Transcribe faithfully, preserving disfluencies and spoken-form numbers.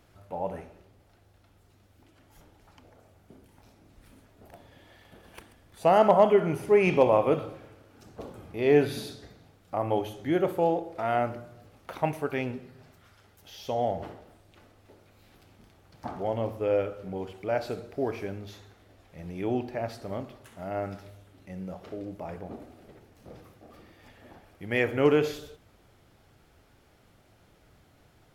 body. Psalm one hundred and three, beloved, is a most beautiful and comforting song. One of the most blessed portions in the Old Testament and in the whole Bible. You may have noticed